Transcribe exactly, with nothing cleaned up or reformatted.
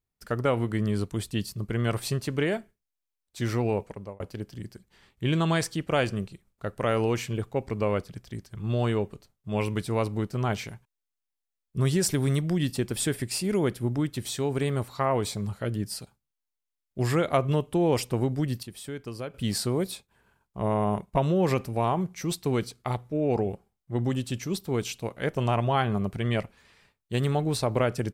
Когда выгоднее запустить? Например, в сентябре тяжело продавать ретриты. Или на майские праздники. Как правило, очень легко продавать ретриты. Мой опыт. Может быть, у вас будет иначе. Но если вы не будете это все фиксировать, вы будете все время в хаосе находиться. Уже одно то, что вы будете все это записывать, поможет вам чувствовать опору. Вы будете чувствовать, что это нормально. Например, я не могу собрать